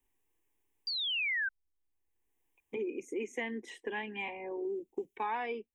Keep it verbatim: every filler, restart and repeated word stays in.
E, e, e sente estranho é o, o pai